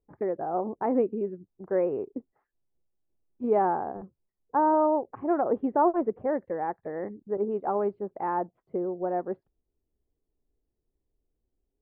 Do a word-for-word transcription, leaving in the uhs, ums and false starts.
actor, though. I think he's great. Yeah. Oh, I don't know. He's always a character actor that he always just adds to whatever.